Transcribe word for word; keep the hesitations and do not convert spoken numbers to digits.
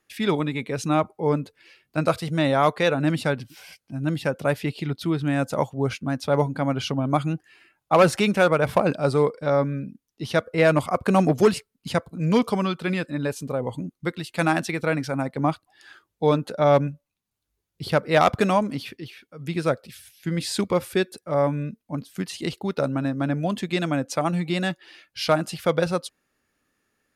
viele Hunde gegessen habe und dann dachte ich mir, ja, okay, dann nehme ich halt, dann nehme ich halt drei, vier Kilo zu, ist mir jetzt auch wurscht. In zwei Wochen kann man das schon mal machen. Aber das Gegenteil war der Fall. Also ähm, ich habe eher noch abgenommen, obwohl ich, ich habe null Komma null trainiert in den letzten drei Wochen. Wirklich keine einzige Trainingseinheit gemacht. Und ähm, ich habe eher abgenommen. Ich, ich, wie gesagt, ich fühle mich super fit ähm, und fühlt sich echt gut an. Meine, meine Mundhygiene, meine Zahnhygiene scheint sich verbessert zu